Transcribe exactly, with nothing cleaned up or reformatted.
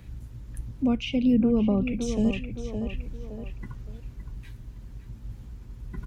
What shall you do about it, sir?